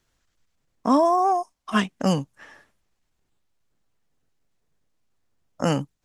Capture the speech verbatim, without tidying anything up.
ああ、はい、うん、うん。